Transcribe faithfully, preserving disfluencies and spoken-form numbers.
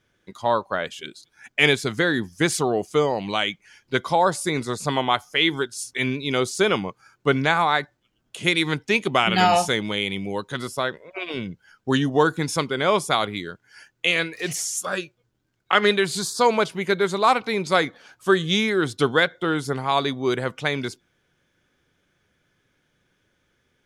car crashes, and it's a very visceral film. Like, the car scenes are some of my favorites in, you know, cinema, but now I can't even think about it no. in the same way anymore, because it's like, mm, were you working something else out here? And it's like, I mean, there's just so much, because there's a lot of things, like, for years, directors in Hollywood have claimed this